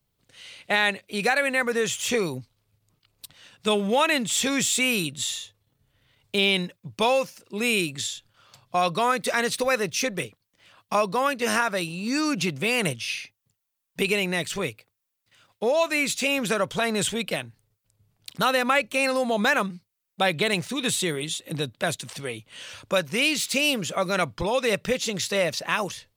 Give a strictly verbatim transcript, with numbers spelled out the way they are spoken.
And you got to remember this too. The one and two seeds in both leagues are going to, and it's the way that it should be, are going to have a huge advantage beginning next week. All these teams that are playing this weekend, now they might gain a little momentum by getting through the series in the best of three, but these teams are going to blow their pitching staffs out.